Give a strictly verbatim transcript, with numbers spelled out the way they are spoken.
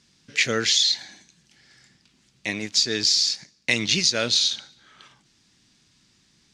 scriptures, and it says, and Jesus